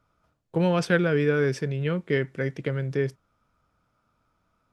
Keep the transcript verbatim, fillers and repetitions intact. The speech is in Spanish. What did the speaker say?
¿Cómo va a ser la vida de ese niño que prácticamente